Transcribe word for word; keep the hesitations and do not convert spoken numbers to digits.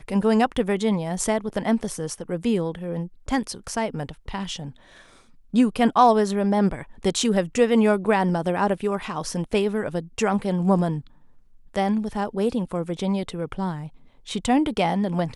and going up to Virginia, said with an emphasis that revealed her intense excitement of passion, "You can always remember that you have driven your grandmother out of your house in favor of a drunken woman." Then, without waiting for Virginia to reply, she turned again and went